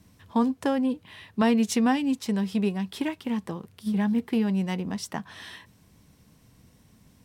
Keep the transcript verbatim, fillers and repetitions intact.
本当に毎日毎日の日々がキラキラときらめくようになりました。